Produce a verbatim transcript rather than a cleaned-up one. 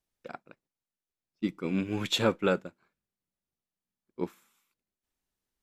Cara, sí, con mucha plata. Uf,